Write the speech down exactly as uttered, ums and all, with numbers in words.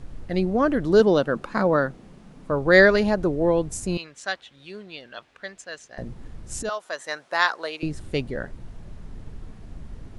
and he wondered little at her power, for rarely had the world seen such union of princess and sylph as in that lady's figure.